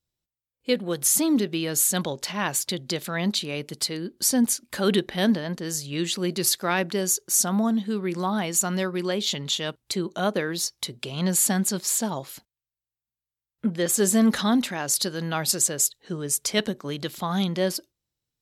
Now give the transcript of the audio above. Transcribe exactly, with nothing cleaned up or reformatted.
It would seem to be a simple task to differentiate the two, since codependent is usually described as someone who relies on their relationship to others to gain a sense of self. This is in contrast to the narcissist, who is typically defined as